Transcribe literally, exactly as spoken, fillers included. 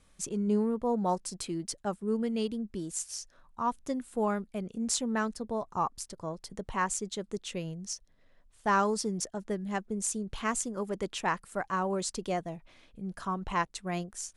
innumerable multitudes of ruminating beasts often form an insurmountable obstacle to the passage of the trains. Thousands of them have been seen passing over the track for hours together in compact ranks,